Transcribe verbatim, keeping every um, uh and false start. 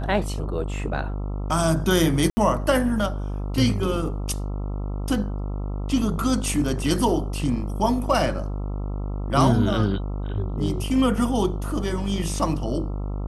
爱情歌曲吧？啊，对，没错。但是呢，这个它这个歌曲的节奏挺欢快的，然后呢，你听了之后特别容易上头，